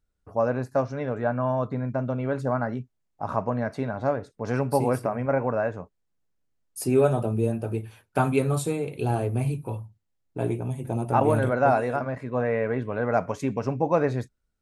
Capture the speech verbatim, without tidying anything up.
jugadores de Estados Unidos ya no tienen tanto nivel, se van allí, a Japón y a China, ¿sabes? Pues es un poco Sí, esto, a mí sí. me recuerda a eso. Sí, bueno, también, también. También, no sé, la de México, la Liga Mexicana Ah, también, bueno, es verdad, la recuerdo. Liga México de béisbol, es verdad. Pues sí, pues un poco de ese